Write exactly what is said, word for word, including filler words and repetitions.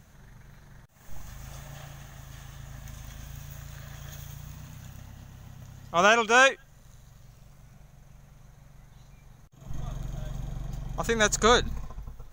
Oh, that'll do. I think that's good.